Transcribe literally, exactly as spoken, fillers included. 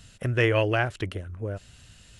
And they all laughed again. Well,